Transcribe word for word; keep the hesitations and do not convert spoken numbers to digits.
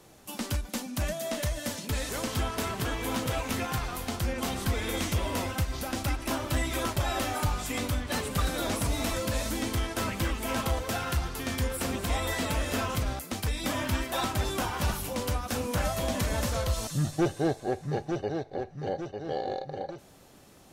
Ha ha ha ha ha ha ha ha.